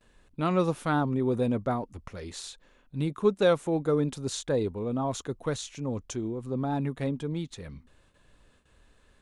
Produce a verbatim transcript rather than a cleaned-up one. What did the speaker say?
None of the family were then about the place, and he could therefore go into the stable and ask a question or two of the man who came to meet him.